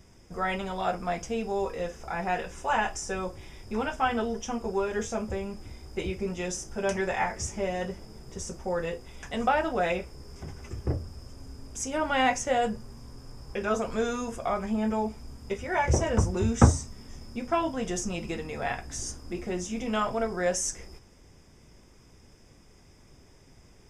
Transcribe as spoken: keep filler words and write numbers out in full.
grinding a lot of my table if I had it flat. So you want to find a little chunk of wood or something that you can just put under the axe head to support it. And by the way, see how my axe head, it doesn't move on the handle? If your axe head is loose, you probably just need to get a new axe, because you do not want to risk